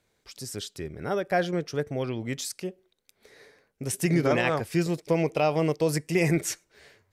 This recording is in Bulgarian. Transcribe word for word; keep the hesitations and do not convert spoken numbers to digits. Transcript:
почти същите имена. Да кажем, човек може логически да стигне да, до някакъв да. извод, какво му трябва на този клиент.